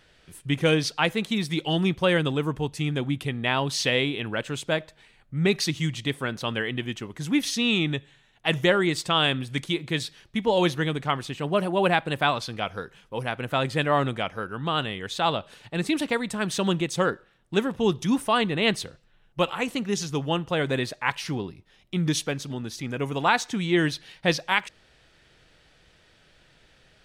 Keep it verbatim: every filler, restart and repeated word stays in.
because I think he's the only player in the Liverpool team that we can now say in retrospect makes a huge difference on their individual. Because we've seen at various times the key, because people always bring up the conversation, what what would happen if Alisson got hurt? What would happen if Alexander-Arnold got hurt, or Mane, or Salah? And it seems like every time someone gets hurt, Liverpool do find an answer. But I think this is the one player that is actually indispensable in this team, that over the last two years has actually